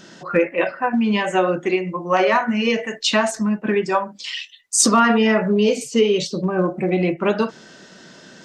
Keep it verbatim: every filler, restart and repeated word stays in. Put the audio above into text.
Эхо. Меня зовут Ирина Буглаян, и этот час мы проведем с вами вместе, и чтобы мы его провели продуктивно.